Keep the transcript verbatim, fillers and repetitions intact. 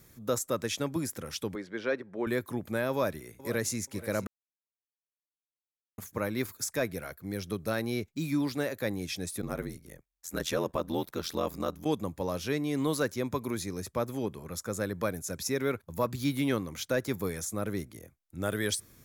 достаточно быстро, чтобы избежать более крупной аварии, и российские корабли в пролив Скагеррак между Данией и южной оконечностью Норвегии. Сначала подлодка шла в надводном положении, но затем погрузилась под воду, рассказали Баренц-Обсервер в Объединенном штате ВС Норвегии. Норвежский